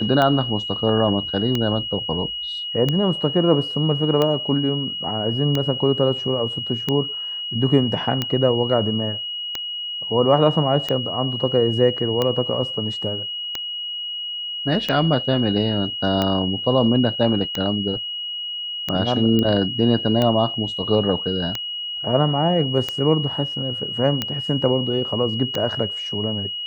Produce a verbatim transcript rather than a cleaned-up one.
الدنيا عندك مستقرة، ما تخليك زي ما انت وخلاص. هي الدنيا مستقرة، بس هم الفكرة بقى كل يوم عايزين مثلا كل ثلاث شهور أو ست شهور يدوك امتحان كده ووجع دماغ. هو الواحد أصلا ما عادش عنده طاقة يذاكر ولا طاقة أصلا يشتغل. ماشي يا عم، هتعمل ايه؟ ما انت مطالب منك تعمل الكلام ده لا، عشان الدنيا تنجح معاك مستقرة وكده يعني. أنا معاك، بس برضه حاسس إن فاهم، تحس أنت برضه إيه، خلاص جبت آخرك في الشغلانة دي.